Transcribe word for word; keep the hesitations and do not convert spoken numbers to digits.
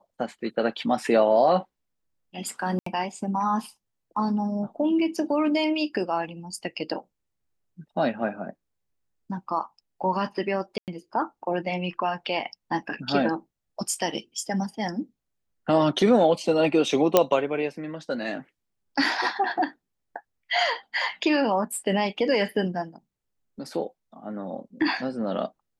させていただきますよ。よろしくお願いします。あの、今月ゴールデンウィークがありましたけど、はいはいはい。なんかごがつ病っていうんですか？ゴールデンウィーク明け、なんか気はい。分落ちたりしてません？ああ、気分は落ちてないけど仕事はバリバリ休みましたね。気分は落ちてないけど休んだんだ。そう。あの、なぜなら、